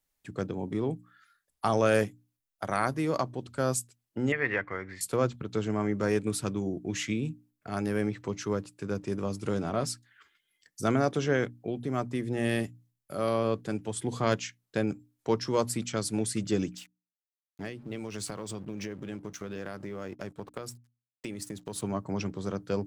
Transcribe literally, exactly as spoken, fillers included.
ťukať do mobilu, ale rádio a podcast nevedia ako existovať, pretože mám iba jednu sadu uší a neviem ich počúvať teda tie dva zdroje naraz. Znamená to, že ultimatívne uh, ten poslucháč ten počúvací čas musí deliť. Hej? Nemôže sa rozhodnúť, že budem počúvať aj rádio, aj, aj podcast tým istým spôsobom, ako môžem pozerať telku